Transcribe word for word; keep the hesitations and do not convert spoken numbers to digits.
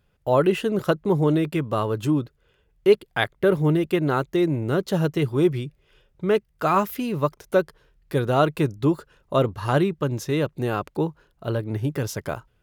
Audition ख़त्म होने के बावजूद, एक ऐक्टर होने के नाते न चाहते हुए भी, मैं काफ़ी वक्त तक किरदार के दुख और भारीपन से अपने आप को अलग नहीं कर सका।